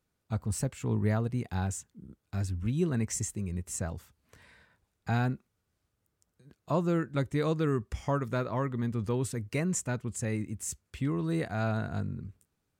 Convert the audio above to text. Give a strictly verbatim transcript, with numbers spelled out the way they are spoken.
a conceptual reality as as real and existing in itself. And other like the other part of that argument, or those against that, would say it's purely uh, an